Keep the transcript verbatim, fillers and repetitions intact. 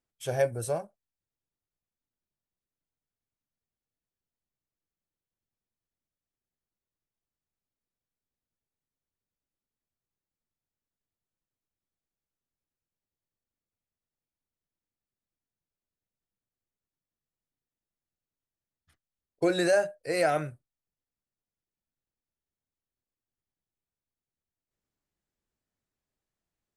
مش هحب صح. كل ده ايه يا عم؟